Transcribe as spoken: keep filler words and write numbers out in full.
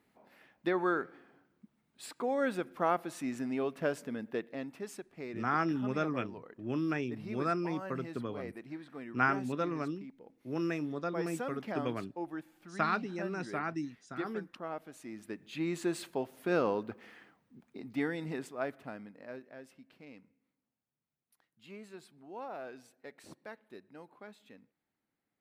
There were scores of prophecies in the Old Testament that anticipated the coming of our Lord, that he was on his way, that he was going to rescue his people. By some counts, over three hundred different prophecies that Jesus fulfilled during his lifetime and as, as he came. Jesus was expected, no question.